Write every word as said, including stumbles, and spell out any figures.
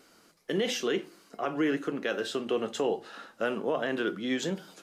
Initially I really couldn't get this undone at all, and what I ended up using